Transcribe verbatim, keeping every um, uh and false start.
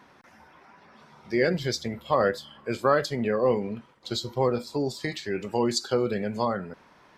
The interesting part is writing your own to support a full-featured voice coding environment.